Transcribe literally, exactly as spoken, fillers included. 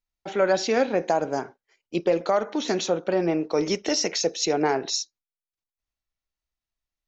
La floració es retarda i pel Corpus ens sorprenen collites excepcionals.